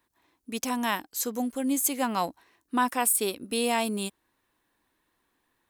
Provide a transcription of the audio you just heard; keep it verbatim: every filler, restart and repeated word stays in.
बिथाङा सुबुंफोरनि सिगाङाव माखासे बेआइनि